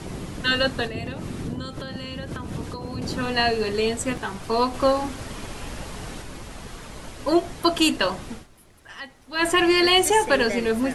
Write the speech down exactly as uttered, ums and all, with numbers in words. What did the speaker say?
No lo tolero. No tolero tampoco mucho la violencia, tampoco. Un poquito. Puede ser violencia, pero si no es muy